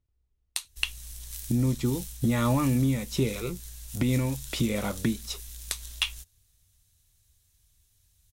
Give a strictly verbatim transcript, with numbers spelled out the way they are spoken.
nucu nyawang mia acel bino pyera abic.